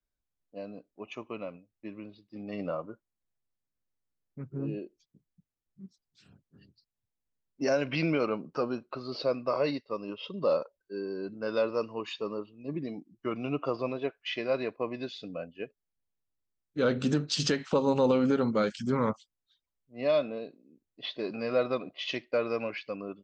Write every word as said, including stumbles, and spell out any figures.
Yani o çok önemli. Birbirinizi dinleyin abi. Hı hı. Ee, Yani bilmiyorum. Tabii kızı sen daha iyi tanıyorsun da e, nelerden hoşlanır. Ne bileyim, gönlünü kazanacak bir şeyler yapabilirsin bence. Ya gidip çiçek falan alabilirim belki, değil mi? Yani işte nelerden, çiçeklerden hoşlanır.